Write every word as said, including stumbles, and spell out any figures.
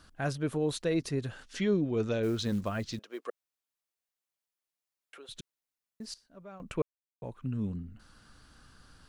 As before stated, few were those invited to be present. It was about twelve o'clock noon.